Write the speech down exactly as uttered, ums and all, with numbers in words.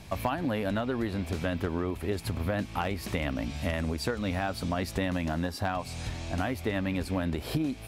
Finally, another reason to vent a roof is to prevent ice damming, and we certainly have some ice damming on this house. And ice damming is when the heat